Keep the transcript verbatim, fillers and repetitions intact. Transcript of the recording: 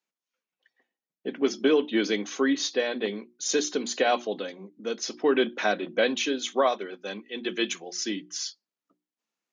It was built using freestanding system scaffolding that supported padded benches rather than individual seats.